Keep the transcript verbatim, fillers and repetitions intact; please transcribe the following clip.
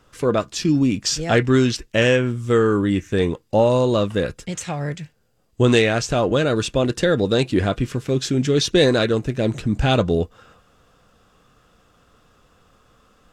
for about two weeks. Yep. I bruised everything, all of it. It's hard. When they asked how it went, I responded, terrible. Thank you. Happy for folks who enjoy spin. I don't think I'm compatible